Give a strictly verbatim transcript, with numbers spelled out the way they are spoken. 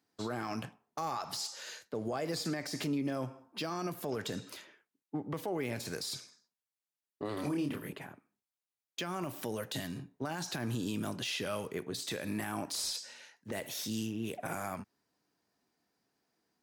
round Obs. The whitest Mexican you know, John of Fullerton. Before we answer this, mm. we need to recap. John of Fullerton, last time he emailed the show, it was to announce that he um,